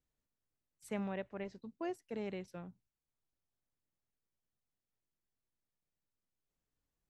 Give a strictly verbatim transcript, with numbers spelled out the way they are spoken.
Se muere por eso. ¿Tú puedes creer eso?